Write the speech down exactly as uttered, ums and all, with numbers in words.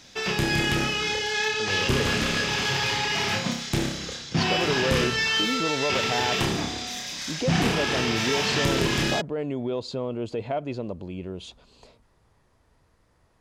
Discovered a way through these little rubber hats. You get these like on your wheel cylinders. You buy brand new wheel cylinders. They have these on the bleeders.